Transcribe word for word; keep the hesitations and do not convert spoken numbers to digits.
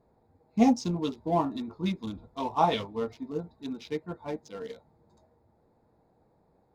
Hansen was born in Cleveland, Ohio, where she lived in the Shaker Heights area.